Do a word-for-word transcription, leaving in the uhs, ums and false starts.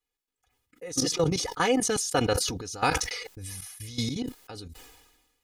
Es ist noch nicht ein Satz dann dazu gesagt, wie, also